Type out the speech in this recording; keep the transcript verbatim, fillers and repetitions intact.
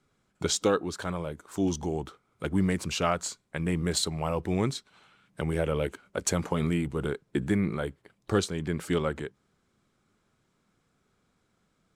the start was kind of like fool's gold. Like we made some shots and they missed some wide open ones, and we had a like a ten point lead, but it, it didn't like personally it didn't feel like it.